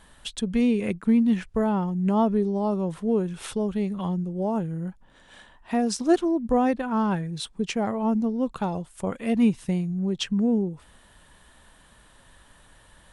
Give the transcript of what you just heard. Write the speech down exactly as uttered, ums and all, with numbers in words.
to be a greenish-brown, knobby log of wood floating on the water, has little bright eyes which are on the lookout for anything which moves.